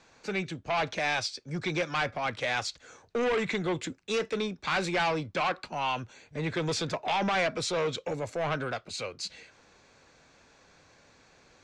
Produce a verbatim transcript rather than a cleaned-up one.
listening to podcasts, you can get my podcast, or you can go to anthony pazziali dot com and you can listen to all my episodes, over four hundred episodes.